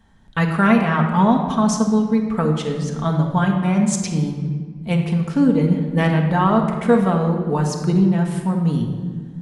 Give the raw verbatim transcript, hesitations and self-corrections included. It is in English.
I cried out all possible reproaches on the white man's team, and concluded that a dog travaux was good enough for me.